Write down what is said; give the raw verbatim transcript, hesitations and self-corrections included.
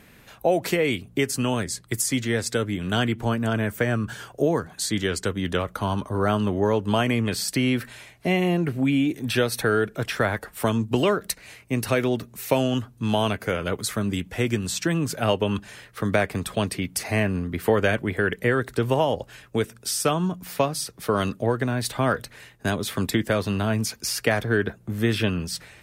Okay, it's noise. It's C J S W ninety point nine F M or C J S W dot com around the world. My name is Steve, and we just heard a track from Blurt entitled Phone Monica. That was from the Pagan Strings album from back in twenty ten. Before that, we heard Eric Duvall with Some Fuss for an Organized Heart. And that was from two thousand nine's Scattered Visions.